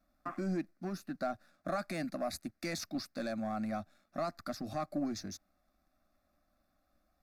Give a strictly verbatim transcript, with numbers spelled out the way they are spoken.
pystytä rakentavasti keskustelemaan ja ratkaisuhakuisesti.